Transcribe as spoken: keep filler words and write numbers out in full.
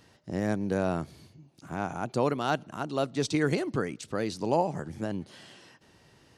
And uh, I, I told him I'd, I'd love to just hear him preach. Praise the Lord. And